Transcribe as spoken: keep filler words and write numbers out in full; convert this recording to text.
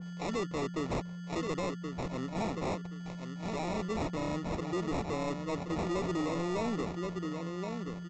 Other papers, other papers, and other papers, and other stands for liberty cards not push liberty any longer, liberty any longer.